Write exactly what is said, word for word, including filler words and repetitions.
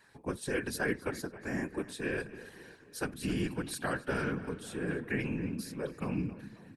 कुछ डिसाइड कर सकते हैं, कुछ सब्जी, कुछ स्टार्टर, कुछ ड्रिंक्स, वेलकम